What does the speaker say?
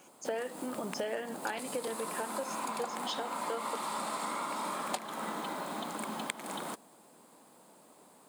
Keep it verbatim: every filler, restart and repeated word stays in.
zählten und zählen einige der bekanntesten Wissenschaftler